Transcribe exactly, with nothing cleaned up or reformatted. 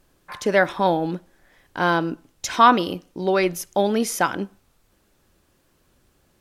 to their home, um, Tommy, Lloyd's only son,